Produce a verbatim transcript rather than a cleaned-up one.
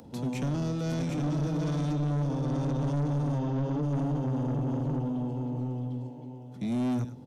في